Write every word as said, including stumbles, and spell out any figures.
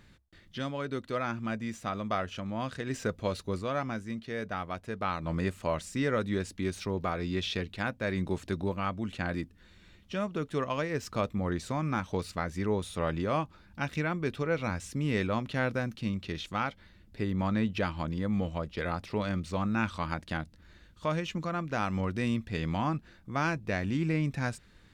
جناب آقای دکتر احمدی سلام بر شما. خیلی سپاسگزارم از اینکه دعوت برنامه فارسی رادیو اس بی اس رو برای شرکت در این گفتگو قبول کردید. جناب دکتر آقای اسکات موریسون نخست وزیر استرالیا اخیراً به طور رسمی اعلام کردند که این کشور پیمان جهانی مهاجرت رو امضا نخواهد کرد. خواهش میکنم در مورد این پیمان و دلیل این تصمیم